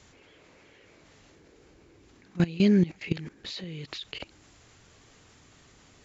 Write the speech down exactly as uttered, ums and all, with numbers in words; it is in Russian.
военный фильм советский